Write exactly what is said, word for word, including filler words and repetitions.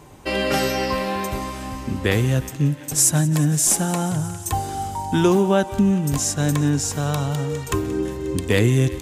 දැයත් සනසා ලොවත් සනසා දැයට